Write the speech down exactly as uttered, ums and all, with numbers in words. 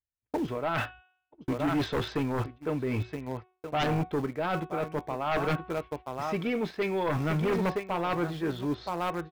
Vamos orar? Pedir isso ao Senhor também. Senhor, Pai, muito obrigado pela Tua palavra. Seguimos, Senhor, na mesma palavra de Jesus.